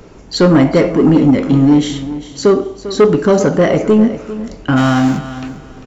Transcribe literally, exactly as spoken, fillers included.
So my dad put me in the English. So so because of that, I think uh,